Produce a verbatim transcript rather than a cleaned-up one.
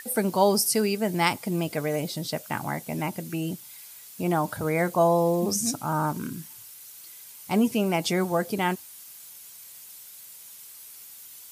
different goals too. Even that could make a relationship not work. And that could be, you know, career goals, mm-hmm. um, anything that you're working on.